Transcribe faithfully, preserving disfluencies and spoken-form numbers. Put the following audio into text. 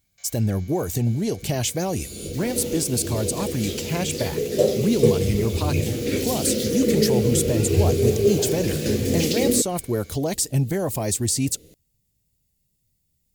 than their worth in real cash value. Ramps business cards offer you cash back, real money in your pocket. Plus, you control who spends what with each vendor. And Ramps software collects and verifies receipts